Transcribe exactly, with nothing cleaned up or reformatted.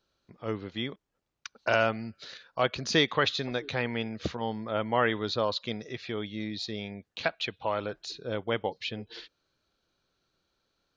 overview. Um, I can see a question that came in from uh, Murray was asking if you're using Capture Pilot uh, web option.